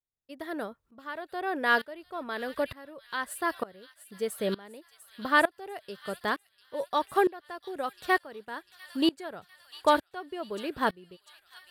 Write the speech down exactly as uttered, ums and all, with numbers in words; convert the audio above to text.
ସମ୍ବିଧାନ ଭାରତର ନାଗରିକମାନଙ୍କଠାରୁ ଆଶା କରେ ଯେ ସେମାନେ ଭାରତର ଏକତା ଓ ଅଖଣ୍ଡତାକୁ ରକ୍ଷା କରିବା ନିଜର କର୍ତ୍ତବ୍ୟ ବୋଲି ଭାବିବେ ।